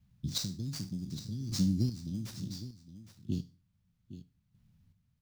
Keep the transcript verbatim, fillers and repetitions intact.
So basically, this new, yeah, yeah.